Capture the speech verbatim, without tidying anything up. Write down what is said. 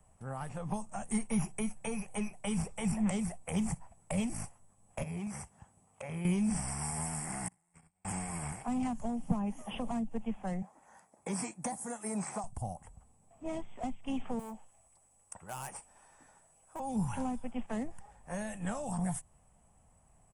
Right, well, uh, is, is, is, is, is, is, is, is, is, is, I have all flights. Shall I put it first? Is it definitely in Stockport? Yes, S K four. Right. Oh. Shall I put it first? Uh, no, I'm gonna...